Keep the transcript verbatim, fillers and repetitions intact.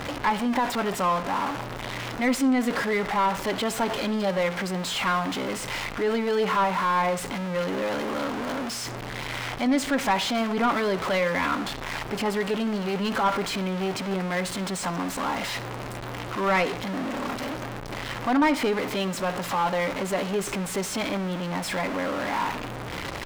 I think that's what it's all about. Nursing is a career path that, just like any other, presents challenges, really, really high highs and really, really low lows. In this profession, we don't really play around because we're getting the unique opportunity to be immersed into someone's life, right in the middle of it. One of my favorite things about the Father is that he is consistent in meeting us right where we're at.